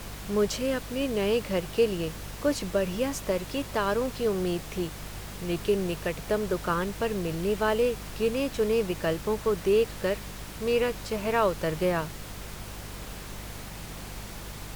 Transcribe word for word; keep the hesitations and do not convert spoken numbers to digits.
मुझे अपने नए घर के लिए कुछ बढ़िया स्तर की तारों की उम्मीद थी, लेकिन निकटतम दुकान पर मिलने वाले गिने चुने विकल्पों को देखकर मेरा चेहरा उतर गया।